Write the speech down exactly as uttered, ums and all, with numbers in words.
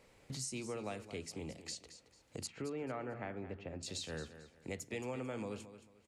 to see where life takes me next. It's truly an honor having the chance to serve, and it's been one of my most